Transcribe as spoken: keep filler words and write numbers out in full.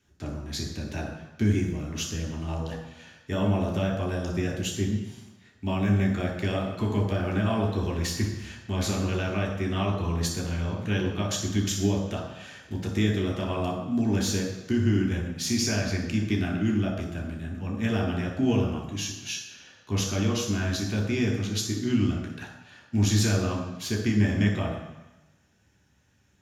ottanut ne sitten tämän pyhiinvaellusteeman alle. Ja omalla taipaleella tietysti mä oon ennen kaikkea kokopäiväinen alkoholisti. Mä oon saanut elää raittiina alkoholistina jo reilu kaksikymmentäyksi vuotta. Mutta tietyllä tavalla mulle se pyhyyden sisäisen kipinän ylläpitäminen on elämän ja kuoleman kysymys. Koska jos mä en sitä tietoisesti ylläpidä, mun sisällä on se pimeä mekanismi,